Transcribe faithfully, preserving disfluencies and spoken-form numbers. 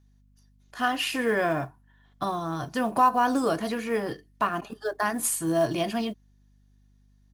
它是，呃，这种刮刮乐，它就是把那个单词连成一。